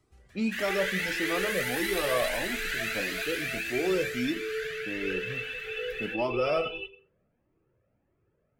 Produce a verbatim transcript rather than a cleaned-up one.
Y cada fin de semana me voy a, a un sitio diferente y te puedo decir que te puedo hablar